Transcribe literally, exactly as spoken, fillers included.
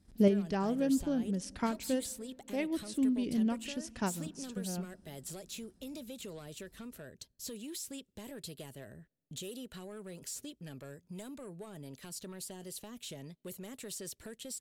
Lady Dalrymple and Miss Carteret, they would soon be innoxious cousins to her. Sleep Number smart beds let you individualize your comfort, so you sleep better together. J D Power ranks Sleep Number number one in customer satisfaction with mattresses purchased